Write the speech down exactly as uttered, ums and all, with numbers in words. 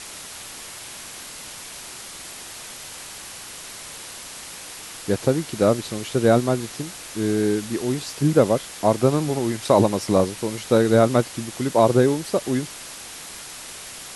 Ya tabii ki de abi sonuçta Real Madrid'in e, bir oyun stili de var. Arda'nın buna uyum sağlaması lazım. Sonuçta Real Madrid gibi bir kulüp Arda'ya uyum, sa- uyum